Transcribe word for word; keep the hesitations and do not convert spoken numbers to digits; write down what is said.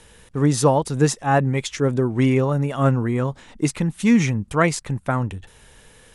The result of this admixture of the real and the unreal is confusion thrice confounded.